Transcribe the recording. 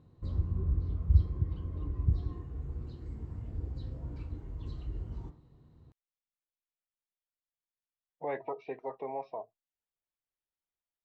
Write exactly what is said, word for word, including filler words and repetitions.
Ouais, exact- c'est exactement ça.